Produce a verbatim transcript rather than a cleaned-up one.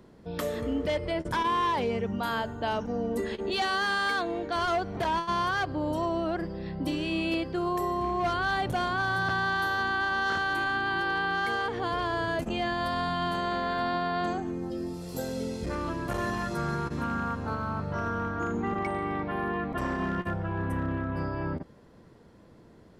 Tetes air matamu yang kau tabur di tuai bahagia.